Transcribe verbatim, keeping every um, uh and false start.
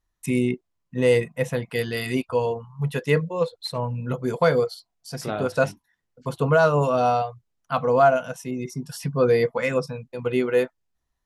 sí le, es el que le dedico mucho tiempo, son los videojuegos. O sea, si tú Claro, estás sí. acostumbrado a, a probar así distintos tipos de juegos en tiempo libre,